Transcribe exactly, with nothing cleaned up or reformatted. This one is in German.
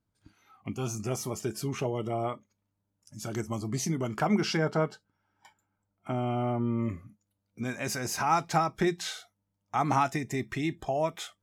Und das ist das, was der Zuschauer da, ich sage jetzt mal, so ein bisschen über den Kamm geschert hat. Ähm, einen S S H-Tar-Pit am H T T P-Port